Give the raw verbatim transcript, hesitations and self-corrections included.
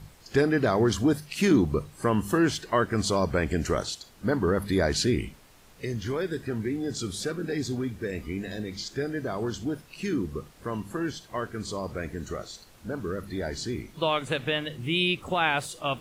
Extended hours with Cube from First Arkansas Bank and Trust. Member F D I C. Enjoy the convenience of seven days a week banking and extended hours with Cube from First Arkansas Bank and Trust. Member F D I C. Bulldogs have been the class of